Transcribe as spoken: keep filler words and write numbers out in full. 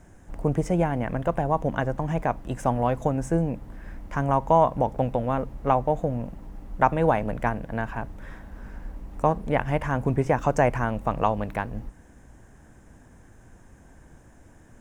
คุณพิชยาเนี่ยมันก็แปลว่าผมอาจจะต้องให้กับอีกสองร้อยคนซึ่งทางเราก็บอกตรงๆว่าเราก็คงรับไม่ไหวเหมือนกันนะครับก็อยากให้ทางคุณพิชยาเข้าใจทางฝั่งเราเหมือนกัน